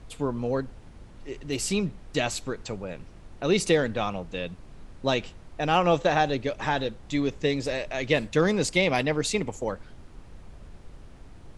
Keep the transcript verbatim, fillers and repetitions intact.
were more, they seemed desperate to win. At least Aaron Donald did. Like, and I don't know if that had to go, had to do with things. Again, during this game, I'd never seen it before.